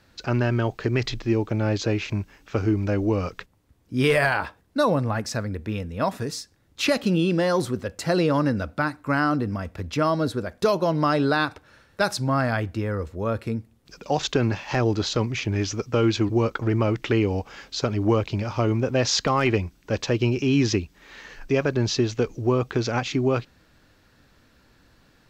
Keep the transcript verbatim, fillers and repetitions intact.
and they're more committed to the organisation for whom they work. Yeah, no one likes having to be in the office. Checking emails with the telly on in the background, in my pyjamas with a dog on my lap. That's my idea of working. The often held assumption is that those who work remotely, or certainly working at home, that they're skiving, they're taking it easy. The evidence is that workers actually work